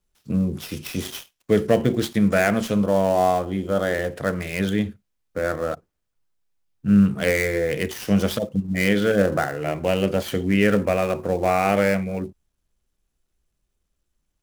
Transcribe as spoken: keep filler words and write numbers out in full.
Mm, ci- ci- que- proprio quest'inverno ci andrò a vivere tre mesi per- mm, e, e ci sono già stato un mese, è bella, bella da seguire, bella da provare, molto.